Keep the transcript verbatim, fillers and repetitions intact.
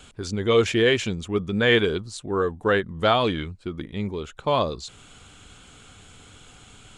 His negotiations with the natives were of great value to the English cause.